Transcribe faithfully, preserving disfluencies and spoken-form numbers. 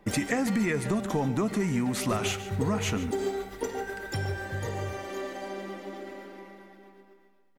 s b s dot com dot a u slash russian